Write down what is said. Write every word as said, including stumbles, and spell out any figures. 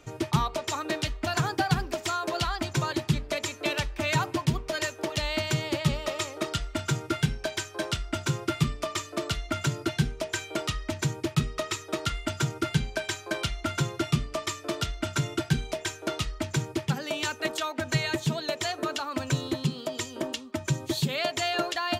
चौक दे छोले ते बदामनी शेर दे उड़ाए